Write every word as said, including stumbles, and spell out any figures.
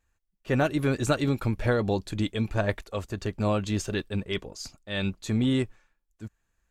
cannot even is not even comparable to the impact of the technologies that it enables. And to me, the